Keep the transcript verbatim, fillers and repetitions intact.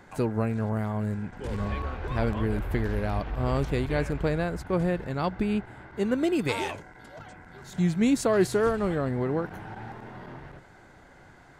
still running around and, you know, haven't really figured it out. Uh, okay, you guys can play that. Let's go ahead, and I'll be in the minivan. Excuse me. Sorry, sir. I know you're on your way to work.